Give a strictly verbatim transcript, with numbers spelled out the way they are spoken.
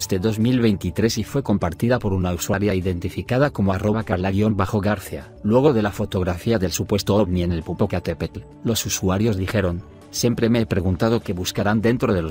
de dos mil veintitrés y fue compartida por una usuaria identificada como arroba carla-garcia. Luego de la fotografía del supuesto ovni en el Popocatépetl, los usuarios dijeron: siempre me he preguntado qué buscarán dentro de los